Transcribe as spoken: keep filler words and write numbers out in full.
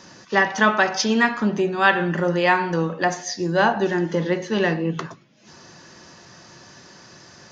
Las tropas chinas continuaron rodeando la ciudad durante el resto de la guerra.